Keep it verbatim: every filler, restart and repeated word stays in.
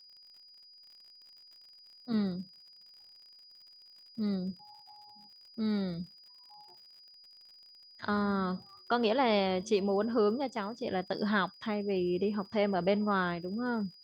Ừm. Ừm. Ừm. Ờ, có nghĩa là chị muốn hướng cho cháu chị là tự học thay vì đi học thêm ở bên ngoài đúng không?